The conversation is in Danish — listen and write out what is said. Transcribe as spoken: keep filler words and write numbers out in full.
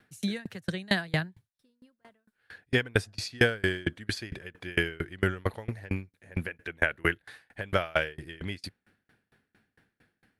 siger Katarina og Jan? Jamen altså, de siger øh, dybest set, at øh, Emmanuel Macron, han, han vandt den her duel. Han var øh, mest